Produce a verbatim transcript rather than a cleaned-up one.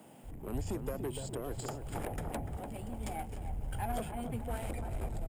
Let me see if that bitch starts. Okay, you did that. I don't, I didn't think why.